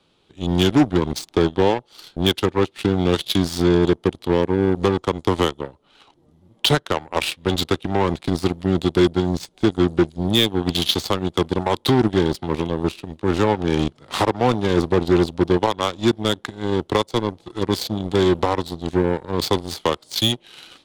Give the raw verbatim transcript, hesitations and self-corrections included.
i nie lubiąc tego, nie czerpać przyjemności z repertuaru belkantowego. Czekam, aż będzie taki moment, kiedy zrobimy tutaj Donizettiego i Belliniego, gdzie czasami ta dramaturgia jest może na wyższym poziomie i harmonia jest bardziej rozbudowana, jednak praca nad Rossinim daje bardzo dużo satysfakcji.